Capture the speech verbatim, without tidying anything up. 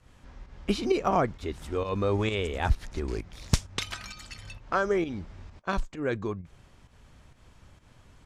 Isn't it odd to throw 'em away afterwards? I mean, after a good